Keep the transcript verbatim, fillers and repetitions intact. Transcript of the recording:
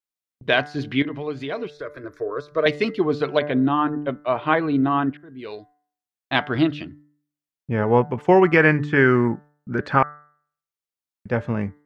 that's as beautiful as the other stuff in the forest. But I think it was a, like a non, a, a highly non-trivial apprehension. Yeah. Well, before we get into the top, definitely